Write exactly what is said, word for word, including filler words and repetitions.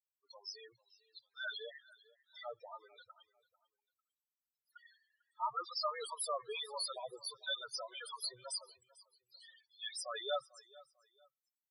وتنظيم ناجح حتى عملنا عام ألف وتسعمية وخمسة وأربعين وصل عدد سكاننا تسعمية وخمسين نسمة. الإحصائيات